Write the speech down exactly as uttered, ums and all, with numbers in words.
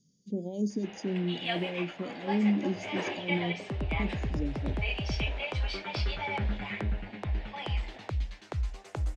Voraussetzungen, aber vor allem ist es eine Kopfsache.